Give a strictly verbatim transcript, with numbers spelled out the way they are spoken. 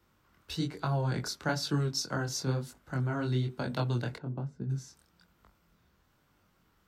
Peak hour express routes are served primarily by double-decker buses.